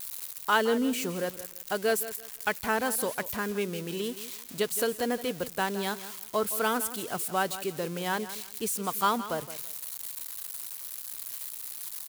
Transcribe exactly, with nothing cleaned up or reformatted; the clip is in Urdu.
عالمی شہرت اگست اٹھارہ سو اٹھانوے میں ملی جب سلطنت برطانیہ اور فرانس کی افواج کے درمیان اس مقام پر